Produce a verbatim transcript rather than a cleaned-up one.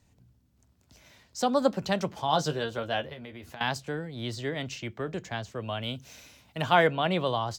Some of the potential positives are that it may be faster, easier, and cheaper to transfer money, and higher money velocity